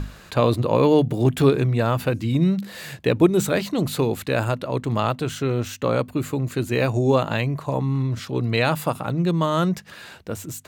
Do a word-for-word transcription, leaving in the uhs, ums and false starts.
tausend Euro brutto im Jahr verdienen. Der Bundesrechnungshof, der hat automatische Steuerprüfungen für sehr hohe Einkommen schon mehrfach angemahnt. Das ist